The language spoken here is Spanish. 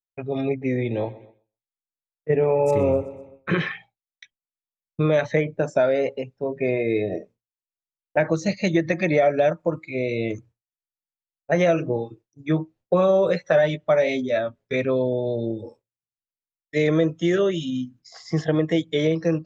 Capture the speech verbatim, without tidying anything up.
algo muy divino. Sí, Pero me afecta, ¿sabes? Esto que... La cosa es que yo te quería hablar porque hay algo. Yo puedo estar ahí para ella, pero he mentido y sinceramente ella ha intentado